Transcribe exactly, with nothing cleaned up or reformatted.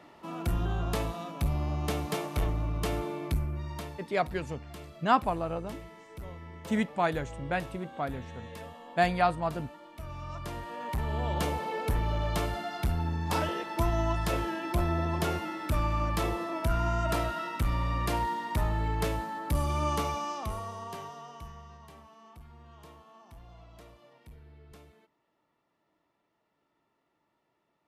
yapıyorsun. Ne yaparlar adam? Tweet paylaştım. Ben tweet paylaşıyorum. Ben yazmadım.